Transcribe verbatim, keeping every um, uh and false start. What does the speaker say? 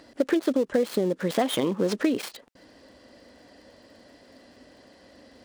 The principal person in the procession was a priest.